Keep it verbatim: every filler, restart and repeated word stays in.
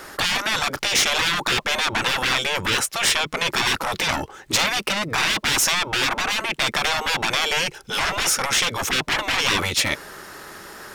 કાળને લગતી શિલાઓ કાપીને બનાવાયેલી વાસ્તુશિલ્પની કલાકૃતિઓ જેવી કે ગયા પાસે બારબરાની ટેકરીઓમાં બનેલી લોમસ ઋષિ ગુફા પણ મળી આવી છે.